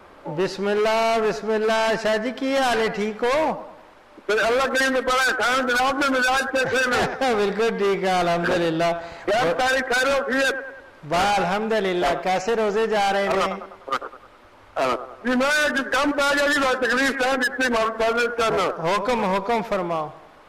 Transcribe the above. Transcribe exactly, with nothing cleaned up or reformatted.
बिस्मिल्लाह बिस्मिल्लाह। शाह जी की हाल है, ठीक हो? अल्लाह कहीं में पड़ा खान जनाब में मिजाज कैसे में? बिल्कुल ठीक है अल्हम्दुलिल्लाह। अल्हम्दुलिल्लाह। कैसे रोजे जा रहे हैं? मैं कम आ गया, तकलीफ है, हुक्म हुक्म फरमाओ।